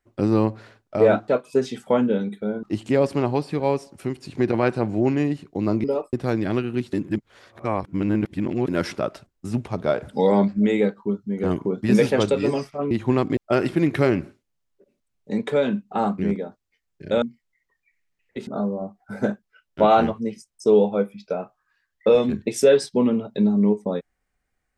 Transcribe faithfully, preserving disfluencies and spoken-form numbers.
Also ähm, Ja, ich habe tatsächlich Freunde in Köln. ich gehe aus meiner Haustür raus, fünfzig Meter weiter wohne ich und dann gehe ich Meter in die andere Richtung. In, klar, in, in, in der Stadt. Super geil. Oh, mega cool, mega Ja. cool. Wie In ist es welcher bei Stadt, wenn dir? man fragen? Gehe ich hundert Meter? Äh, ich bin in Köln. In Köln. Ah, Ja, mega. ja, Ähm, ich aber war okay, noch nicht so häufig da. Ähm, okay. Ich selbst wohne in, in Hannover.